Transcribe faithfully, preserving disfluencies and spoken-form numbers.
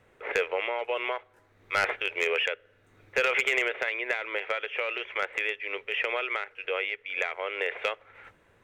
سوم آبان ماه مسدود می باشد. ترافیک نیمه سنگین در محور چارلوس مسیر جنوب به شمال محدوده‌های بیلهان، نسا